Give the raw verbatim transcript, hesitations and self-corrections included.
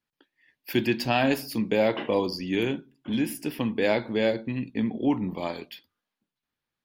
Für Details zum Bergbau siehe: Liste von Bergwerken im Odenwald.